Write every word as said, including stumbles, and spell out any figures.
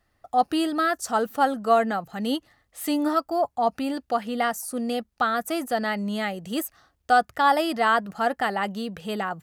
अपिलमा छलफल गर्न भनी सिंहको अपिल पहिला सुन्ने पाँचैजना न्यायाधीश तत्कालै रातभरका लागि भेला